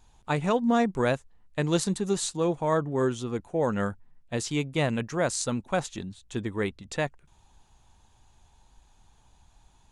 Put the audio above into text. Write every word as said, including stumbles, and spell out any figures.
I held my breath and listened to the slow, hard words of the coroner as he again addressed some questions to the great detective.